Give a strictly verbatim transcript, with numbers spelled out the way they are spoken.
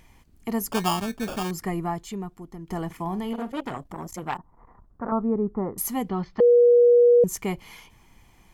Razgovarajte sa uzgajivačima putem telefona ili video poziva. Provjerite sve dostavljanske